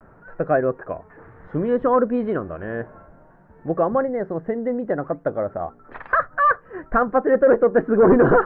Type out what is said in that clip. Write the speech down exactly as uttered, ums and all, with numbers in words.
戦えるわけか。シミュレーション アールピージー なんだね。僕あんまりね、その宣伝見てなかったからさ、単発で撮る人ってすごいな。